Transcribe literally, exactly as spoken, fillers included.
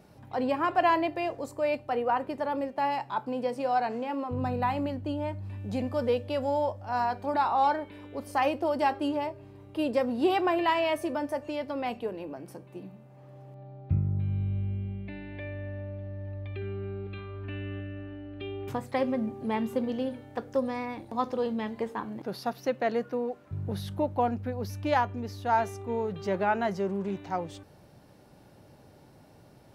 और यहाँ पर आने पे उसको एक परिवार की तरह मिलता है, अपनी जैसी और अन्य महिलाएं मिलती हैं जिनको देख के वो थोड़ा और उत्साहित हो जाती है कि जब ये महिलाएं ऐसी बन सकती है तो मैं क्यों नहीं बन सकती। फर्स्ट टाइम मैं मैम से मिली तब तो मैं बहुत रोई मैम के सामने। तो सबसे पहले तो उसको कॉन्फिडेंस, उसके आत्मविश्वास को जगाना जरूरी था। उस